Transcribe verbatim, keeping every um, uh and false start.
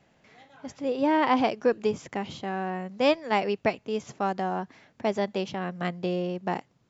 yesterday ya I had group discussion then like we practice for the presentation on Monday but